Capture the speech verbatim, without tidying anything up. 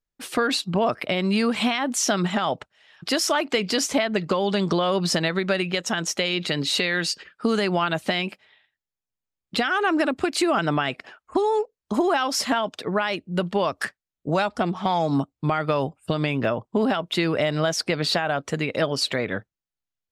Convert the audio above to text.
first book, and you had some help. Just like they just had the Golden Globes and everybody gets on stage and shares who they want to thank. John, I'm going to put you on the mic. Who who else helped write the book, Welcome Home, Margot Flamingo? Who helped you? And let's give a shout out to the illustrator.